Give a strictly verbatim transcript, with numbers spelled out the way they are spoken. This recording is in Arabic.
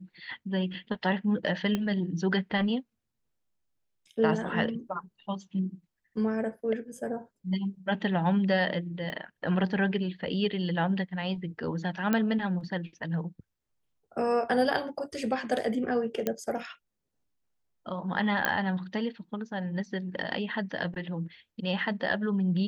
زي طب تعرف م- فيلم الزوجة التانية بتاع لا، سعاد ما سعاد حسني؟ ما اعرفوش بصراحة. اللي هي مرات العمدة ال- مرات الراجل الفقير اللي العمدة كان عايز يتجوزها، اتعمل منها مسلسل هو. اه انا لا، انا ما كنتش بحضر قديم قوي كده بصراحة. اه، ما انا انا مختلفة خالص عن الناس اللي اي حد قابلهم. يعني اي حد قابله من